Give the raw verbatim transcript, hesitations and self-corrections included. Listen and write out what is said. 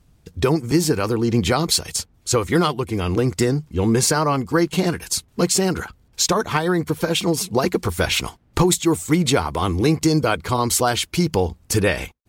don't visit other leading job sites. So if you're not looking on LinkedIn, you'll miss out on great candidates like Sandra. Start hiring professionals like a professional. Post your free job on linkedin dot com slash people today.